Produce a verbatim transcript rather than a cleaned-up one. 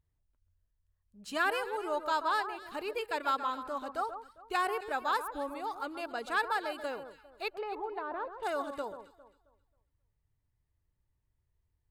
જ્યારે હું રોકાવા અને ખરીદી કરવા માંગતો હતો ત્યારે પ્રવાસ ભોમિયો અમને બજારમાં લઈ ગયો એટલે હું નારાજ થયો હતો.